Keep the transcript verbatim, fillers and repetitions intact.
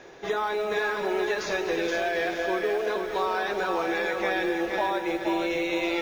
جعلناهم جسدا لا يأكلون الطعام وما كانوا خالدين